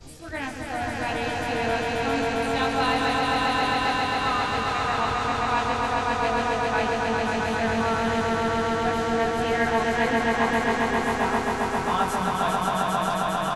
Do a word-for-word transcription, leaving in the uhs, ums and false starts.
We're going to have to get ready to stop by.